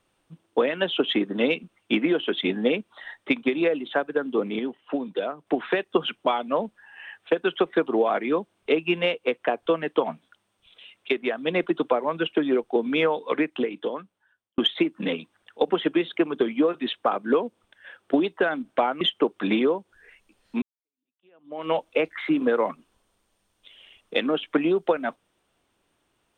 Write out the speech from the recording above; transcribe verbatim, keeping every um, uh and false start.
ο ένας στο Σίδνεϊ, οι δύο στο Σίδνεϊ, την κυρία Ελισάβετ Αντωνίου Φούντα, που φέτος πάνω, φέτος το Φεβρουάριο έγινε εκατό ετών και διαμένει επί του παρόντος στο γυροκομείο Ρίτλεϊτον του Σίδνεϊ. Όπως επίσης και με το γιο της Παύλο, που ήταν πάνω στο πλοίο μόνο έξι ημερών. Ενός πλοίου που ανα...